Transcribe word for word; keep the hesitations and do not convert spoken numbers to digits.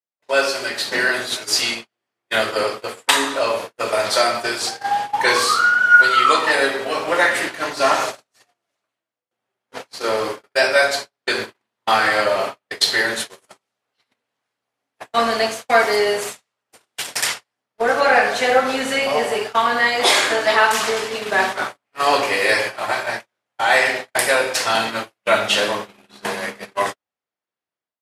pleasant experience to see, you know, the, the fruit of the danzantes, because when you look at it, what, what actually comes out of it? So that, that's been my uh, experience with them. On the next part is, what about ranchero music? Oh. Is it colonized or does it have a European background? Okay, I, I, I got a ton of ranchero music.